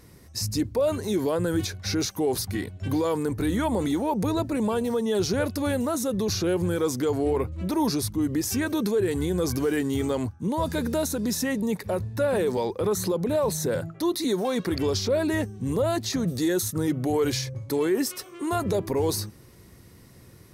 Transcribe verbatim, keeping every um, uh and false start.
Степан Иванович Шишковский. Главным приемом его было приманивание жертвы на задушевный разговор, дружескую беседу дворянина с дворянином. Ну а когда собеседник оттаивал, расслаблялся, тут его и приглашали на чудесный борщ, то есть на допрос.